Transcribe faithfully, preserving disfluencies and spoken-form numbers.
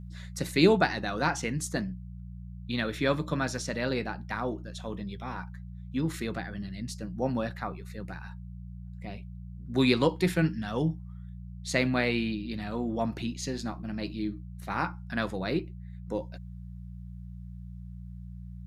To feel better, though, that's instant. You know, if you overcome, as I said earlier, that doubt that's holding you back, you'll feel better in an instant. One workout, you'll feel better. Okay? Will you look different? No. Same way, you know, one pizza's not going to make you fat and overweight, but